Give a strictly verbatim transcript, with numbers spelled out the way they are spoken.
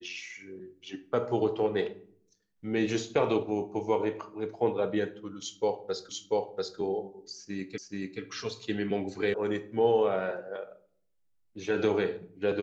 je n'ai pas pu retourner. Mais j'espère de pouvoir reprendre à bientôt le sport parce que sport parce que c'est quelque chose qui me manque vraiment. Honnêtement, euh, j'adorais, j'adorais.